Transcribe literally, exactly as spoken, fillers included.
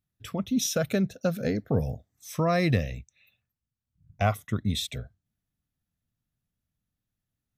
twenty-second of April, Friday, after Easter.